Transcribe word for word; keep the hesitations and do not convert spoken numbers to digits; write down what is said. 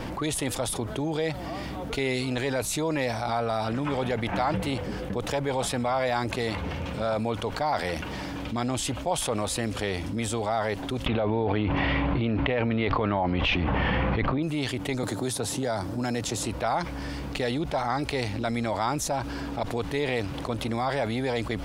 Queste infrastrutture, che in relazione alla, al numero di abitanti potrebbero sembrare anche eh, molto care, ma non si possono sempre misurare tutti i lavori in termini economici e quindi ritengo che questa sia una necessità che aiuta anche la minoranza a poter continuare a vivere in quei